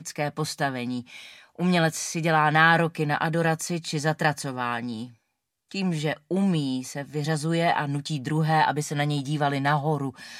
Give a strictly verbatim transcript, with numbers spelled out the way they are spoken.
lidské postavení. Umělec si dělá nároky na adoraci či zatracování. Tím, že umí, se vyřazuje a nutí druhé, aby se na něj dívali nahoru,